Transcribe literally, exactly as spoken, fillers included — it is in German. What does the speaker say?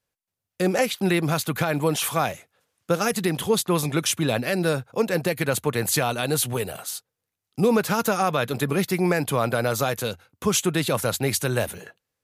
Im echten Leben hast du keinen Wunsch frei. Bereite dem trostlosen Glücksspiel ein Ende und entdecke das Potenzial eines Winners. Nur mit harter Arbeit und dem richtigen Mentor an deiner Seite pushst du dich auf das nächste Level.